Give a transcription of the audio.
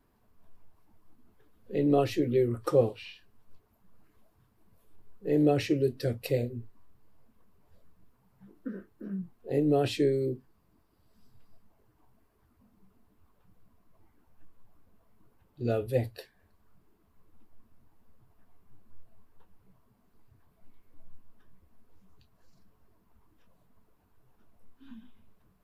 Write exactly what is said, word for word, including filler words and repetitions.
אין משהו לרכוש, אין משהו לתקן, אין משהו להיאבק.